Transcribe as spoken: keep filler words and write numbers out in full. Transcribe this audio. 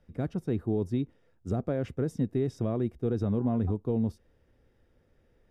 káčacej chôdzi zapájaš presne tie svaly, ktoré za normálnych okolností